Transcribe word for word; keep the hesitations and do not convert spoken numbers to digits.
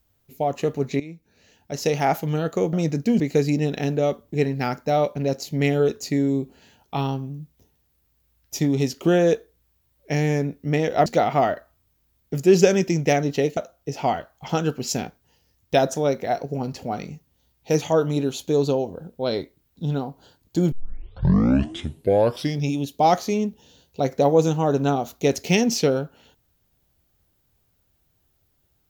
fought Triple G. I say half a miracle. I mean, the dude, because he didn't end up getting knocked out, and that's merit to, um, to his grit and merit. I've got heart. If there's anything Danny Jacobs is heart, one hundred percent. That's like at one twenty. His heart meter spills over. Like, you know, dude, boxing. He was boxing. Like, that wasn't hard enough. Gets cancer.